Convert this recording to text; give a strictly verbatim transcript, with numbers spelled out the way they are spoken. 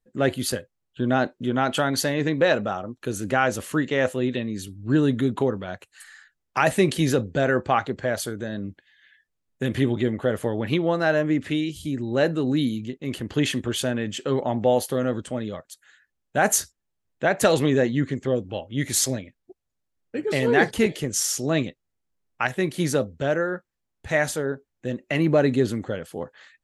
like you said, you're not you're not trying to say anything bad about him because the guy's a freak athlete and he's really good quarterback. I think he's a better pocket passer than than people give him credit for. When he won that M V P, he led the league in completion percentage on balls thrown over twenty yards. That's that tells me that you can throw the ball, you can sling it, can and sling that it. Kid can sling it. I think he's a better passer than anybody gives him credit for.